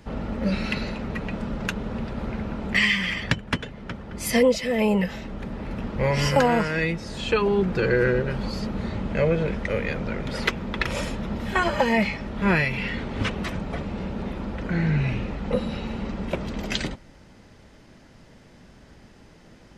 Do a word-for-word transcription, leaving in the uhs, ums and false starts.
Sunshine. On my oh. shoulders. Now was it? Oh yeah, there it is. Hi. Hi. Mm.